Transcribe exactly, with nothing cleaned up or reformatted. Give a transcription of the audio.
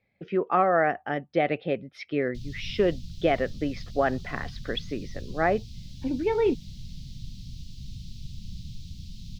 if you are a, a dedicated skier, you should get at least one pass per season, right? I really